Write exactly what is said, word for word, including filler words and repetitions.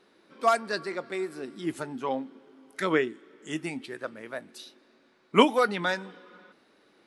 端着这个杯子一分钟，各位一定觉得没问题。如果你们